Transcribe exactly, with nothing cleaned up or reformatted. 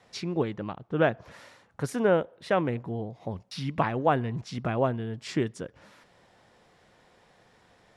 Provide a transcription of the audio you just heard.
轻微的嘛，对不对？可是呢，像美国哦，几百万人、几百万人的确诊，